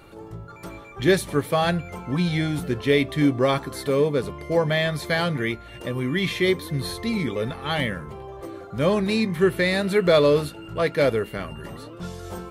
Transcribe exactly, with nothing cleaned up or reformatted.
Just for fun, we used the J-Tube rocket stove as a poor man's foundry, and we reshaped some steel and iron. No need for fans or bellows like other foundries.